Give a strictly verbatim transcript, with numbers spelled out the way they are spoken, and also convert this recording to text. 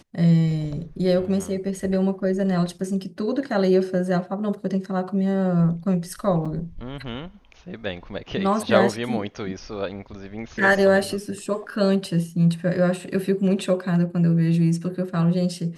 É, e aí eu comecei a perceber uma coisa nela, tipo assim, que tudo que ela ia fazer, ela falava, não, porque eu tenho que falar com a minha, com a minha psicóloga. Uhum. Sei bem como é que é isso. Nossa, eu Já acho ouvi que, muito isso, inclusive em cara, eu sessões, acho isso assim. chocante, assim, tipo, eu acho, eu fico muito chocada quando eu vejo isso, porque eu falo, gente.